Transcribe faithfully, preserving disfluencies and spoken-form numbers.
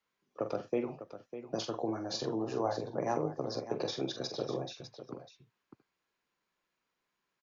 Però per fer-ho, es recomana ser un usuari real de les aplicacions que es tradueixin.